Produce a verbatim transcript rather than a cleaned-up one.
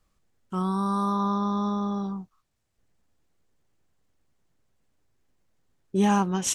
ああ。いやー、まあ、